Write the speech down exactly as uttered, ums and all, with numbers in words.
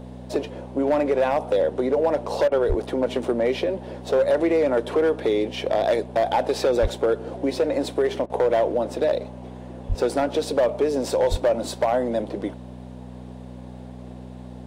We want to get it out there, but you don't want to clutter it with too much information. So every day on our Twitter page, uh, at The Sales Expert, we send an inspirational quote out once a day. So it's not just about business, it's also about inspiring them to be